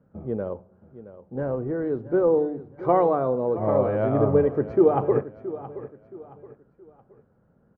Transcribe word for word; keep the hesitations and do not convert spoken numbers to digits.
you know, you know. Now here is Bill Carlisle and all the Carlisles. Oh, yeah. And you've been waiting for two hours. For two hours. For two hours.